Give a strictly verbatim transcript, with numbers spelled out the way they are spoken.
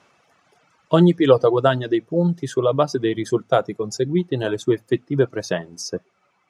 Ogni pilota guadagna dei punti sulla base dei risultati conseguiti nelle sue effettive presenze.